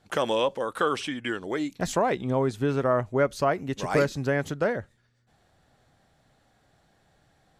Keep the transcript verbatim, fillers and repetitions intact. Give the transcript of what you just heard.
come up or occurs to you during the week. That's right. You can always visit our website and get your right. questions answered there.